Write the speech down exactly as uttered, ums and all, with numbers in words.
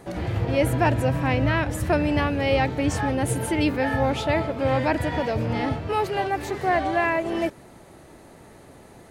Jest bardzo fajna. Wspominamy, jak byliśmy na Sycylii we Włoszech. Było bardzo podobnie. Można na przykład dla innych